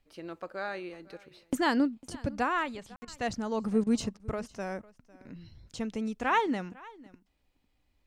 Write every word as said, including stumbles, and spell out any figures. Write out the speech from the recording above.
Но пока я держусь. Не знаю, ну, типа, да, если ты считаешь налоговый вычет просто чем-то нейтральным,